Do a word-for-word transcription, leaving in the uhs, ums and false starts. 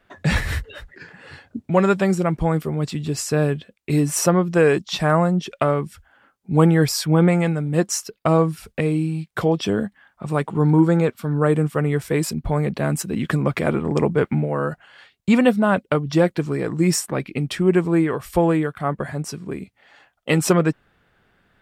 One of the things that I'm pulling from what you just said is some of the challenge of when you're swimming in the midst of a culture, of like removing it from right in front of your face and pulling it down so that you can look at it a little bit more, even if not objectively, at least like intuitively or fully or comprehensively. And some of the